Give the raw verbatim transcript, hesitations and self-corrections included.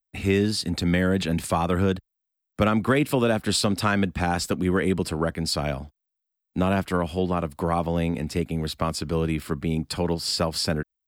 his into marriage and fatherhood, but I'm grateful that after some time had passed that we were able to reconcile. Not after a whole lot of groveling and taking responsibility for being total self-centered